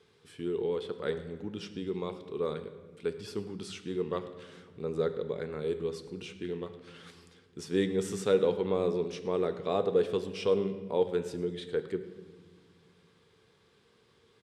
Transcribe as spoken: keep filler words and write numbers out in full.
Gefühl, oh, ich habe eigentlich ein gutes Spiel gemacht oder vielleicht nicht so ein gutes Spiel gemacht und dann sagt aber einer, hey, du hast ein gutes Spiel gemacht. Deswegen ist es halt auch immer so ein schmaler Grat, aber ich versuche schon, auch wenn es die Möglichkeit gibt,